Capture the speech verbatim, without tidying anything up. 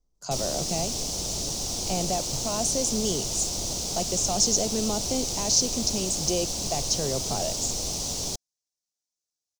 cover, okay? And that processed meats, like the sausage egg McMuffin, actually contains D I C bacterial products.